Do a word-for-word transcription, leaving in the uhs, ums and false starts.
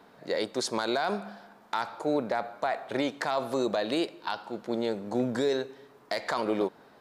Iaitu semalam aku dapat recover balik aku punya Google account dulu.